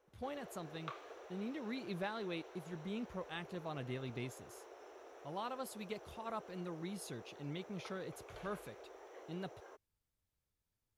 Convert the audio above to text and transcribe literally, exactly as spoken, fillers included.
point at something, then you need to reevaluate if you're being proactive on a daily basis. A lot of us, we get caught up in the research and making sure it's perfect, in the